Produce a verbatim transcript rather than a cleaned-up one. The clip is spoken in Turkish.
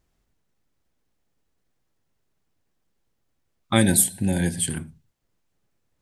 Aynen sütünden öyle seçelim.